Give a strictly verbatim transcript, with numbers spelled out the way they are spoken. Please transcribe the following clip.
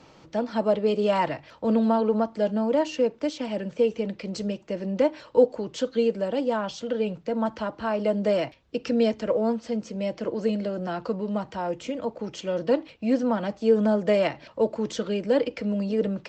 habar berýär. Onuň maglumatlaryna görä şu ýepde şäheriň seksen ikinji mektebinde okuwçy gyýdlara ýaşyl reňkde mata paýlandy. iki metr on sentimetr uzunlygynaky bu mata üçin okuwçylardan yüz manat ýygnaldy. Okuwçy gyýdlar iki ming ýigrimiki